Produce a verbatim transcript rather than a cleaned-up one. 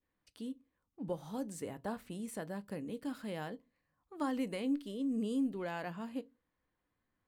کی بہت زیادہ فیس ادا کرنے کا خیال والدین کی نیند اڑا رہا ہے۔